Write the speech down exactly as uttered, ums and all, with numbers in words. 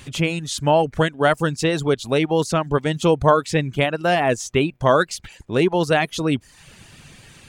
change small print references which label some provincial parks in Canada as state parks. Labels actually